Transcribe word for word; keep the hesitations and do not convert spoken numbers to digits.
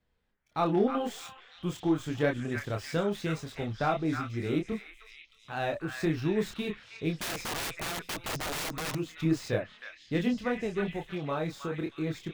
Alunos dos cursos de Administração, Ciências Contábeis e Direito, é, o Sejusc em Justiça. E a gente vai entender um pouquinho mais sobre este